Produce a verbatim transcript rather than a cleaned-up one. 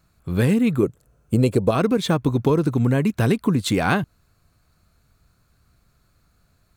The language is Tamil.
Very good! இன்னைக்கு பார்பர் ஷாப்புக்கு போறதுக்கு முன்னாடி தலைக்கு குளிச்சியா?